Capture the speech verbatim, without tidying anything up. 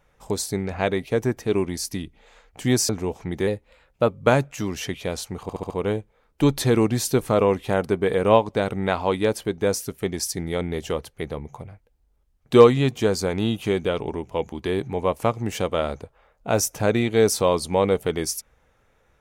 نخستین حرکت تروریستی توی سل رخ میده و بد جور شکست میخوره، دو تروریست فرار کرده به عراق در نهایت به دست فلسطینیان نجات پیدا میکنن. دایی جزنی که در اروپا بوده موفق میشود از طریق سازمان فلسطین